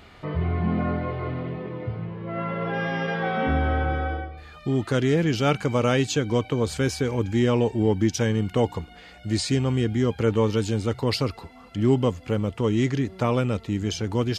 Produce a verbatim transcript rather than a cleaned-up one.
U karijeri Žarka Varajića gotovo sve se odvijalo uobičajenim tokom. Visinom je bio predodređen za košarku. Ljubav prema toj igri, talenat i višegodišnji